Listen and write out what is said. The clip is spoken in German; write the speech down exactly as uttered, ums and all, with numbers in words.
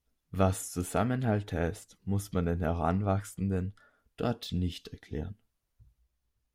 Was Zusammenhalt heißt, muss man den Heranwachsenden dort nicht erklären.